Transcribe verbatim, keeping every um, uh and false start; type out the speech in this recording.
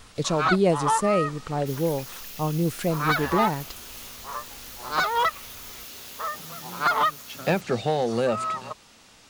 "It shall be as you say," replied the wolf. "Our new friend will be glad." After Hall left,